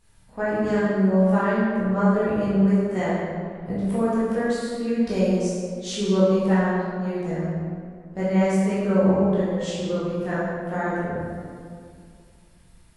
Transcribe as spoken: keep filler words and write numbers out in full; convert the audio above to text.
Quite young you will find the mother in with them, and for the first few days she will be found near them, but as they grow older she will be found farther.